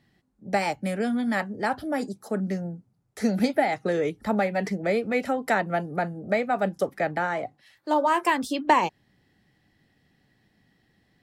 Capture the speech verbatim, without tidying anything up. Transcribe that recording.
แบกในเรื่องนั้นแล้วทำไมอีกคนนึงถึงไม่แบกเลยทำไมมันถึงไม่ไม่เท่ากันมันมันไม่มาบรรจบกันได้อะเราว่าการที่แบก